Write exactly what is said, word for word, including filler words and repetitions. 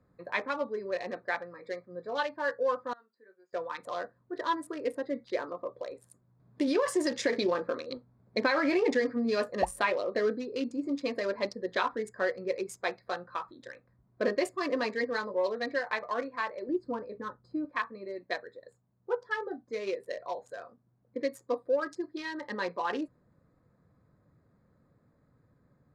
I probably would end up grabbing my drink from the Gelati cart or from Tutto Gusto Wine Cellar, which honestly is such a gem of a place. The U S is a tricky one for me. If I were getting a drink from the U S in a silo, there would be a decent chance I would head to the Joffrey's cart and get a spiked fun coffee drink. But at this point in my Drink Around the World adventure, I've already had at least one, if not two, caffeinated beverages. What time of day is it also? If it's before two p m and my body